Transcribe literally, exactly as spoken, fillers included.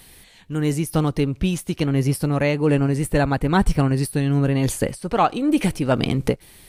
Non esistono tempistiche, non esistono regole, non esiste la matematica, non esistono i numeri nel sesso, però indicativamente